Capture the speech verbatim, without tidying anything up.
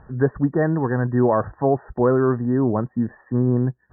this weekend we're going to do our full spoiler review once you've seen